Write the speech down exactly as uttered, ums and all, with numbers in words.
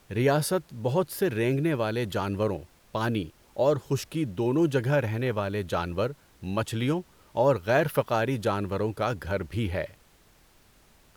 ریاست بہت سے رینگنے والے جانوروں، پانی اور خشکی دونوں جگہ رہنے والے جانور، مچھلیوں اور غیر فقاری جانوروں کا گھر بھی ہے۔